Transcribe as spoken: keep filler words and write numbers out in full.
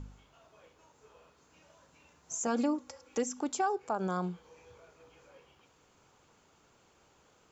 салют ты скучал по нам